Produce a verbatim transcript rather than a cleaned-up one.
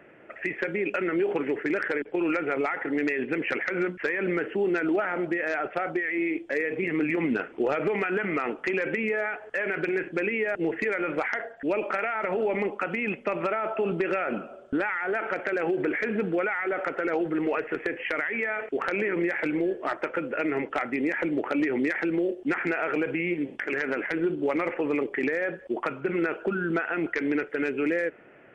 في سبيل أنهم يخرجوا في الآخر يقولوا الأزهر العكرمي ما يلزمش الحزب، سيلمسون الوهم بأصابع أيديهم اليمنى، وهذوما لما انقلابية أنا بالنسبة لي مثيرة للضحك، والقرار هو من قبيل تضراط البغال، لا علاقة له بالحزب ولا علاقة له بالمؤسسات الشرعية، وخليهم يحلموا. أعتقد أنهم قاعدين يحلموا، خليهم يحلموا. نحن أغلبيين داخل هذا الحزب ونرفض الانقلاب، وقدمنا كل ما أمكن من التنازلات